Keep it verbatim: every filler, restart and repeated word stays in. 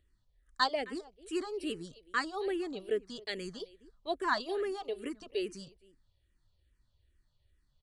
అలాగే చిరంజీవి అయోమయ నివృత్తి అనేది ఒక అయోమయ నివృత్తి పేజీ.